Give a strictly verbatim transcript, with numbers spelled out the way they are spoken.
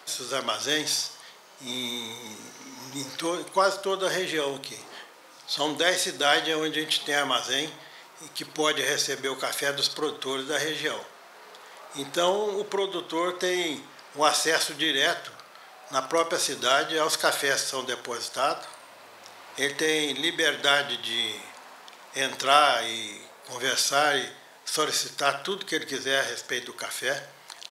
Esses armazéns em, em to, quase toda a região aqui. São dez cidades onde a gente tem armazém e que pode receber o café dos produtores da região. Então o produtor tem o acesso direto na própria cidade aos cafés que são depositados. Ele tem liberdade de entrar e conversar e solicitar tudo que ele quiser a respeito do café.